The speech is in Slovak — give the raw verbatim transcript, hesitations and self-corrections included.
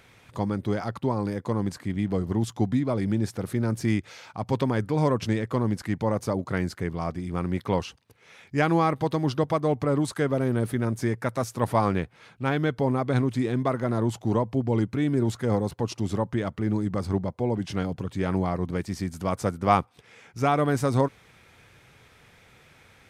Komentuje aktuálny ekonomický vývoj v Rusku bývalý minister financií a potom aj dlhoročný ekonomický poradca ukrajinskej vlády Ivan Mikloš. Január potom už dopadol pre ruské verejné financie katastrofálne. Najmä po nabehnutí embarga na ruskú ropu boli príjmy ruského rozpočtu z ropy a plynu iba zhruba polovičné oproti januáru dvetisícdvadsaťdva. Zároveň sa zhor...